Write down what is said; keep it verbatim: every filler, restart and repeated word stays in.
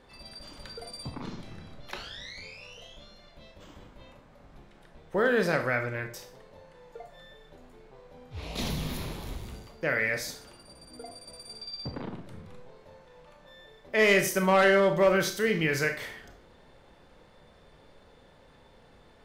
Where is that Revenant? There he is. Hey, it's the Mario Brothers three music.